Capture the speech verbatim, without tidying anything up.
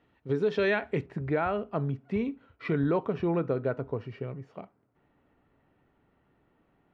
וזה שהיה אתגר אמיתי שלא קשור לדרגת הקושי של המשחק.